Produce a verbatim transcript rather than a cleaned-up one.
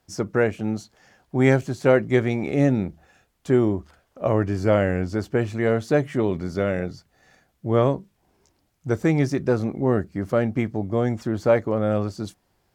suppressions, we have to start giving in to our desires, especially our sexual desires. Well, the thing is, it doesn't work. You find people going through psychoanalysis